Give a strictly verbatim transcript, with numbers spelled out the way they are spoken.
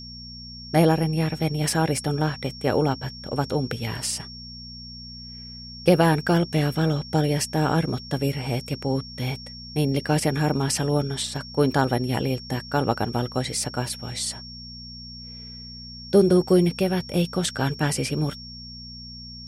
Meelarenjärven ja Saariston lahdet ja ulapat ovat umpijäässä. Kevään kalpea valo paljastaa armotta virheet ja puutteet niin likaisen harmaassa luonnossa kuin talven jäljiltä kalvakan valkoisissa kasvoissa. Tuntuu kuin kevät ei koskaan pääsisi murtamaan.